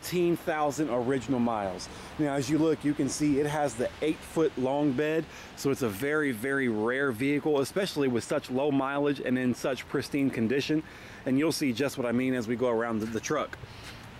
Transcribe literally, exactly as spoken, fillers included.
fifteen thousand original miles. Now as you look, you can see it has the eight foot long bed, so it's a very very rare vehicle, especially with such low mileage and in such pristine condition. And you'll see just what I mean as we go around the, the truck.